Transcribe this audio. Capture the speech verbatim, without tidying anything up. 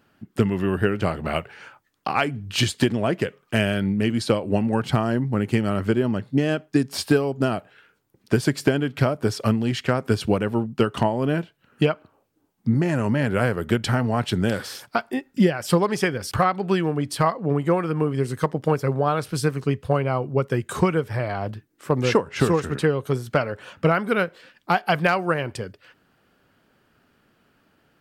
the movie we're here to talk about, I just didn't like it. And maybe saw it one more time when it came out on video. I'm like, yeah, it's still not. This extended cut, this unleashed cut, this whatever they're calling it. Yep. Man, oh man, did I have a good time watching this. Uh, yeah, so let me say this. Probably when we talk, when we go into the movie, there's a couple points I want to specifically point out what they could have had from the sure, sure, source sure. material because it's better. But I'm going to, I've now ranted.